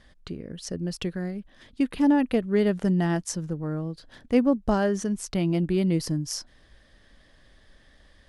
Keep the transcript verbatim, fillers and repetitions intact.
"Dear," said Mister Gray, "you cannot get rid of the gnats of the world. They will buzz and sting and be a nuisance."